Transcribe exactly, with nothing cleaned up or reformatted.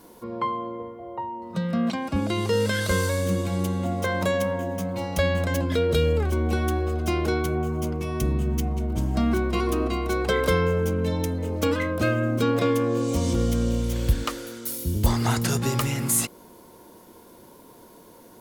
Bona tabii men